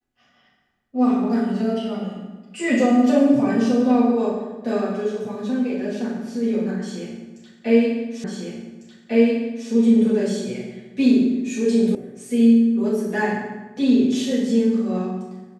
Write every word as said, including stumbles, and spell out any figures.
哇，我感觉这个挺好的。剧中甄嬛收到过的就是皇上给的赏赐有哪些？A 蜀锦做的鞋，B 蜀锦做，C 罗子带，D 赤金盒